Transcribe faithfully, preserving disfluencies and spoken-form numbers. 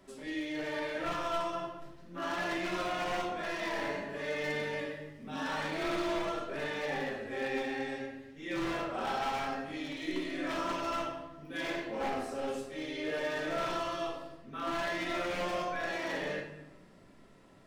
Spiro, Maio per te, Maio per te, io partirò, nel cuor sospirerò, Maio per